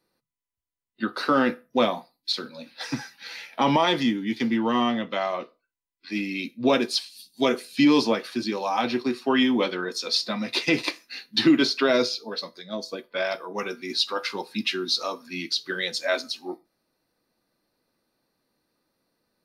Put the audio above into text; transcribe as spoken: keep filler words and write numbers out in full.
your current, well, certainly, on my view, you can be wrong about the what it's what it feels like physiologically for you, whether it's a stomach ache due to stress or something else like that, or what are the structural features of the experience as it's